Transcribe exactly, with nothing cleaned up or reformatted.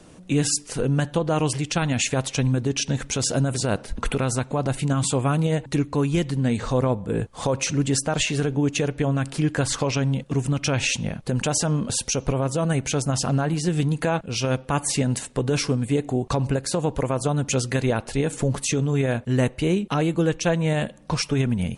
Jest metoda rozliczania świadczeń medycznych przez N F Z, która zakłada finansowanie tylko jednej choroby, choć ludzie starsi z reguły cierpią na kilka schorzeń równocześnie. Tymczasem z przeprowadzonej przez nas analizy wynika, że pacjent w podeszłym wieku kompleksowo prowadzony przez geriatrię funkcjonuje lepiej, a jego leczenie kosztuje mniej.